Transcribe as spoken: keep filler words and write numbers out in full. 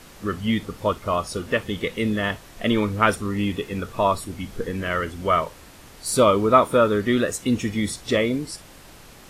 reviewed the podcast, so definitely get in there. Anyone who has reviewed it in the past will be put in there as well. So without further ado, let's introduce James.